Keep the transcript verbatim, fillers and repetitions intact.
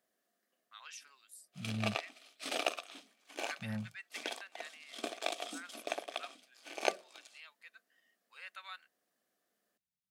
معهوش فلوس كان بيحب بنت جدا يعني بتشتغل في كلاب النية وكده، وهي طبعا